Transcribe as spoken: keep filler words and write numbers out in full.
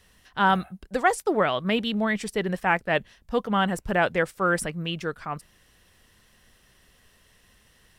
Um, the rest of the world may be more interested in the fact that Pokemon has put out their first like major console.